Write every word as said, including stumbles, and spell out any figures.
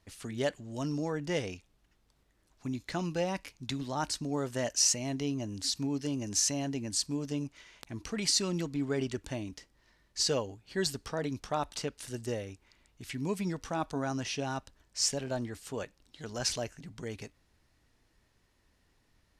for yet one more day. When you come back, do lots more of that sanding and smoothing and sanding and smoothing, and pretty soon you'll be ready to paint. So here's the parting prop tip for the day. If you're moving your prop around the shop, set it on your foot. You're less likely to break it.